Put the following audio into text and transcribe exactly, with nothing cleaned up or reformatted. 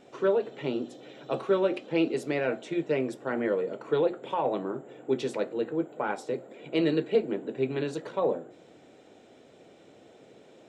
Acrylic paint. Acrylic paint is made out of two things primarily. Acrylic polymer, which is like liquid plastic, and then the pigment. The pigment is a color.